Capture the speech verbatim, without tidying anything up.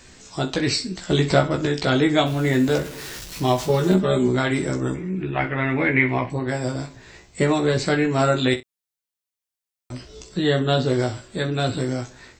પાંત્રીસ ચાલીસ આપણે ચાલીસ ગામોની અંદર માફો ને ગાડી લાકડાનું હોય ને માફો કહેતા હતા, એમાં બેસાડીને મહારાજ લઈ પછી એમના સગા એમના સગા